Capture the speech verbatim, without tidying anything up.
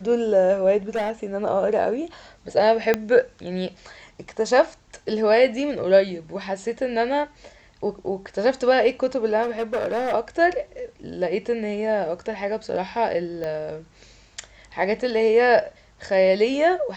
دول الهوايات بتاعتي ان انا اقرا قوي. بس انا بحب يعني اكتشفت الهواية دي من قريب وحسيت ان انا و- واكتشفت بقى ايه الكتب اللي انا بحب اقراها اكتر. لقيت ان هي اكتر حاجة بصراحة الحاجات اللي هي خيالية